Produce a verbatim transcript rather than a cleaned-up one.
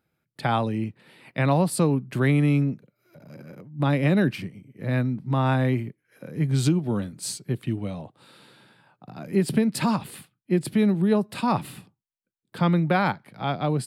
tally, and also draining uh, my energy and my exuberance, if you will. Uh, it's been tough. It's been real tough coming back. I, I was